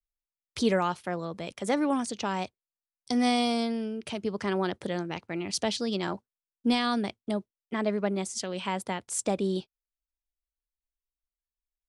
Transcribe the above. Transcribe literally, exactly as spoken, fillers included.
peter off for a little bit because everyone wants to try it. And then kind of people kind of want to put it on the back burner, especially, you know, now that no, not everybody necessarily has that steady